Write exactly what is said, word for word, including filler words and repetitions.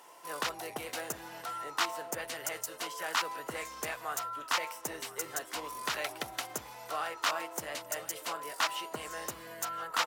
Eine Runde geben. In diesem Battle hältst du dich also bedeckt. Bergmann, du textest inhaltslosen Dreck. Bye bye Z, endlich von dir Abschied nehmen.